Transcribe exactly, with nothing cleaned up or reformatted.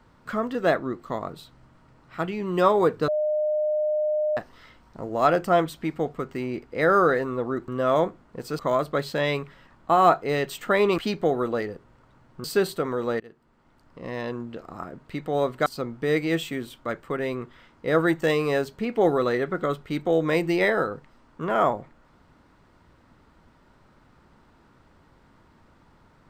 come to that root cause? How do you know it does that? A lot of times people put the error in the root. No, it's a cause by saying, ah, it's training people related, system related. And uh, people have got some big issues by putting everything as people related because people made the error. No.